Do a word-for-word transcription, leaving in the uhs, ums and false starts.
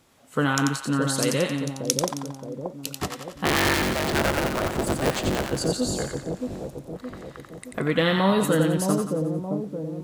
For now, I'm just going to recite it. And life is a bitch, Death is her sister. Every day I'm always learning something.